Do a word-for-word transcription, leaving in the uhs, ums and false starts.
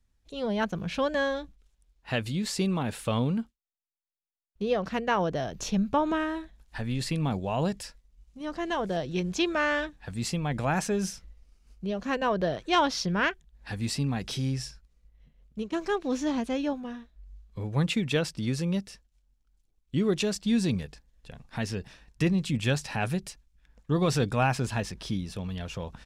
英文要怎么说呢？ Have you seen my phone? 你有看到我的钱包吗？ Have you seen my wallet? 你有看到我的眼镜吗？ Have you seen my glasses? 你有看到我的钥匙吗？ Have you seen my keys? 你刚刚不是还在用吗？ Weren't you just using it? You were just using it. 这样还是 Didn't you just have it? 如果是 glasses 还是 keys 我们要说